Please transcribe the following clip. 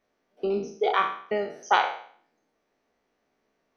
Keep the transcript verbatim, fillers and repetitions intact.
means the active side.